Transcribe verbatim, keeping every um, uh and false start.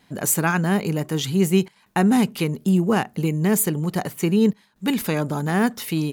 أسرعنا إلى تجهيز أماكن إيواء للناس المتأثرين بالفيضانات في